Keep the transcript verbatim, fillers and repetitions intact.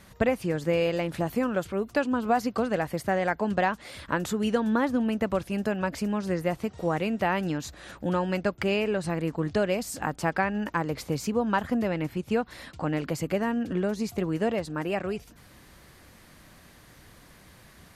Precios de la inflación. Los productos más básicos de la cesta de la compra han subido más de un veinte por ciento en máximos desde hace cuarenta años, un aumento que los agricultores achacan al excesivo margen de beneficio con el que se quedan los distribuidores. María Ruiz.